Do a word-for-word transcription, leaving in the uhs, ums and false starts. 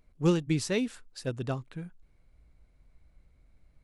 "Will it be safe?" said the doctor.